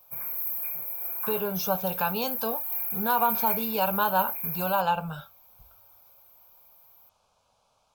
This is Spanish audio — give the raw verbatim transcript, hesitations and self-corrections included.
Pero en su acercamiento, una avanzadilla armada dio la alarma.